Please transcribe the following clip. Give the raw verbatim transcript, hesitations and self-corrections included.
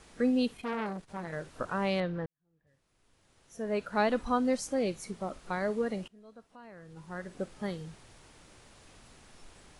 Bring me fuel and fire, for I am an hunger. So they cried upon their slaves, who brought firewood and kindled a fire in the heart of the plain.